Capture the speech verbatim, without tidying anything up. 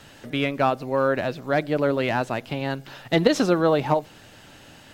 be in God's Word as regularly as I can. And this is a really helpful